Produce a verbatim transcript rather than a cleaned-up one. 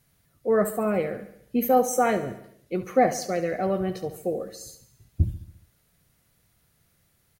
Or a fire, he fell silent, impressed by their elemental force.